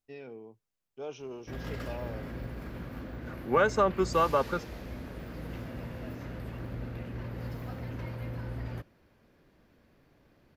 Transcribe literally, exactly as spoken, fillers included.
Et, euh, là, je, je sais pas. Euh... Ouais, c'est un peu ça. Bah après.